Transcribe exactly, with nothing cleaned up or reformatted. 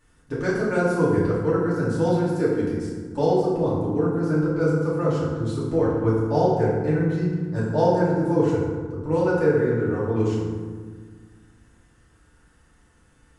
The Petrograd Soviet of Workers and Soldiers Deputies calls upon the workers and the peasants of Russia to support with all their energy and all their devotion the proletariat revolution.